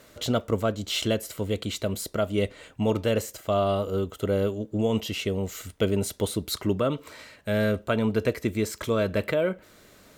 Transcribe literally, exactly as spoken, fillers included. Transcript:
zaczyna prowadzić śledztwo w jakiejś tam sprawie morderstwa, które łączy się w pewien sposób z klubem. Panią detektyw jest Chloe Decker.